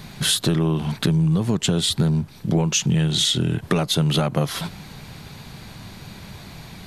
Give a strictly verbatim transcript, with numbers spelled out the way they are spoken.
w stylu tym nowoczesnym, łącznie z placem zabaw.